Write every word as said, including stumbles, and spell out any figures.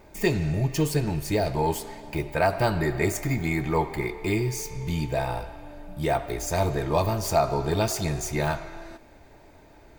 Existen muchos enunciados que tratan de describir lo que es vida, y a pesar de lo avanzado de la ciencia,